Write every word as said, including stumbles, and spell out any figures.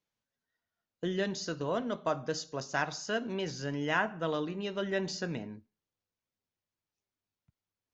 El llançador no pot desplaçar-se més enllà de la línia del llançament.